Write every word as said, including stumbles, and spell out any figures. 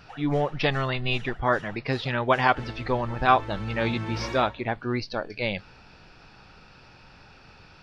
you won't generally need your partner, because, you know, what happens if you go in without them? You know, you'd be stuck. You'd have to restart the game.